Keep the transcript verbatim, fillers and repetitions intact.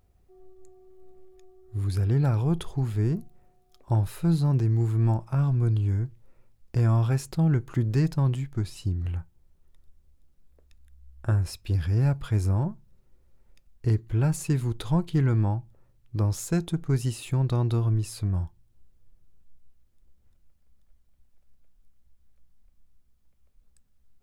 Vous allez la retrouver en faisant des mouvements harmonieux et en restant le plus détendu possible. Inspirez à présent et placez-vous tranquillement dans cette position d'endormissement.